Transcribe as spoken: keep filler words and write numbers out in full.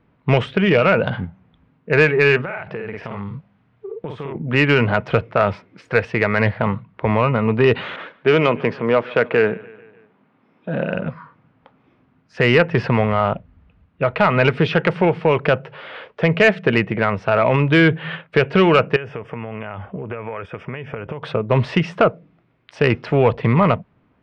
Måste du göra det? Mm. Är det, är det värt det liksom? Och så blir du den här trötta, stressiga människan på morgonen. Och det, det är väl någonting som jag försöker eh, säga till så många jag kan. Eller försöka få folk att tänka efter lite grann så här. Om du, för jag tror att det är så för många, och det har varit så för mig förut också. De sista, säg två timmarna